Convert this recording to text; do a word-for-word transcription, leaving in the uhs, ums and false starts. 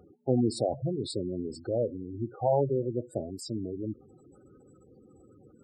when we saw Henderson in his garden, he called over the fence and made him